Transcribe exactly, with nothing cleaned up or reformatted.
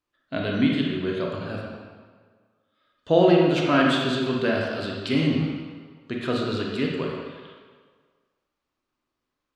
and immediately wake up in heaven. Paul even describes physical death as a gain because it is a gateway